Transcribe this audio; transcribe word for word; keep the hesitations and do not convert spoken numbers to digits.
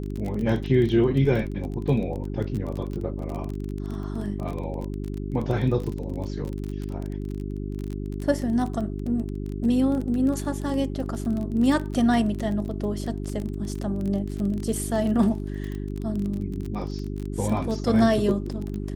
もう野球場以外のことも多岐にわたってたから、はい、あのまあ、大変だったと思いますよ。はい、そうですよね。なんか身を身の捧げというか、その見合ってないみたいなことをおっしゃってましたもんね。その実際のあの、まあ、どうなんですかね、サポート内容とみたい